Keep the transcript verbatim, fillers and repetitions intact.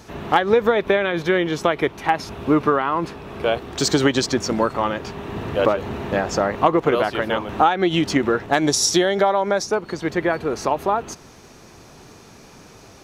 I live right there, and I was doing just like a test loop around. Okay. Just because we just did some work on it. Gotcha. But yeah, sorry. I'll go put what it back right now. I'm a YouTuber, and the steering got all messed up because we took it out to the salt flats.